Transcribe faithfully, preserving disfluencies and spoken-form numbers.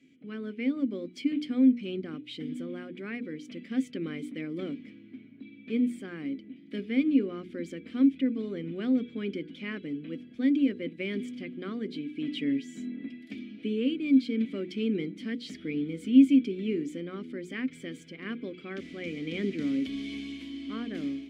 While available two-tone paint options allow drivers to customize their look. Inside, the Venue offers a comfortable and well-appointed cabin with plenty of advanced technology features. The eight-inch infotainment touchscreen is easy to use and offers access to Apple CarPlay and Android Auto.